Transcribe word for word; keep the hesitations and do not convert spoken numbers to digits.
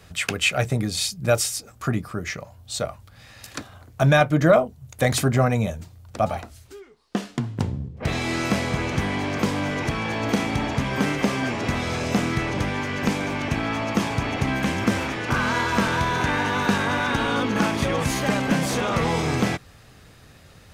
which I think is, that's pretty crucial. So I'm Matt Boudreau. Thanks for joining in. Bye-bye.